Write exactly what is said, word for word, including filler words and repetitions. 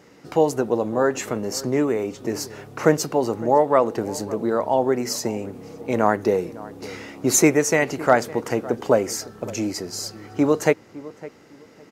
Principles that will emerge from this new age, this principles of moral relativism that we are already seeing in our day. You see, this Antichrist will take the place of Jesus. He will take